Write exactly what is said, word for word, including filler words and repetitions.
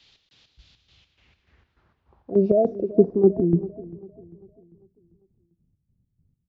ужастики смотреть